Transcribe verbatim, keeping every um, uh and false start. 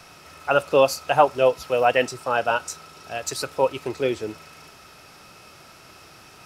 And of course, the help notes will identify that uh, to support your conclusion.